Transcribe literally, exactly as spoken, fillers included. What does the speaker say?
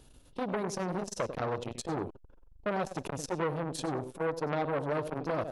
He brings in his psychology too. One has to consider him too, for it's a matter of life and death.